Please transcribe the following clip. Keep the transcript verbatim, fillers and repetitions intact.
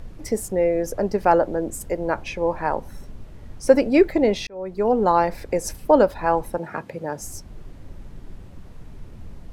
latest news and developments in natural health, so that you can ensure your life is full of health and happiness.